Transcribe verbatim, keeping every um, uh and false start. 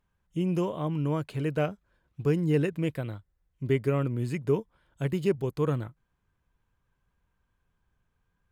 ᱤᱧ ᱫᱚ ᱟᱢ ᱱᱚᱣᱟ ᱠᱷᱮᱞᱮᱫᱟ ᱵᱟᱹᱧ ᱧᱮᱞᱮᱫ ᱢᱮ ᱠᱟᱱᱟ ᱾ ᱵᱮᱠᱜᱨᱟᱣᱩᱱᱰ ᱢᱤᱣᱡᱤᱠ ᱫᱚ ᱟᱹᱰᱤᱜᱮ ᱵᱚᱛᱚᱨᱟᱱᱟᱜ !